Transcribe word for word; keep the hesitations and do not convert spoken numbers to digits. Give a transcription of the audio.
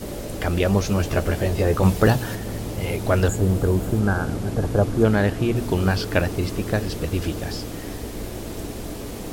cambiamos nuestra preferencia de compra eh, cuando se introduce una, una tercera opción a elegir con unas características específicas.